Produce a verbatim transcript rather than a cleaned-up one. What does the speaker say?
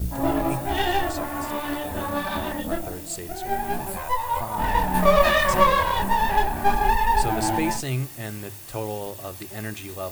third sadist at five. So the spacing and the total of the energy level